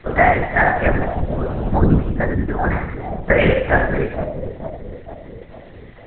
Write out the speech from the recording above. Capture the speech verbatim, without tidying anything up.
Senza che motivazione presa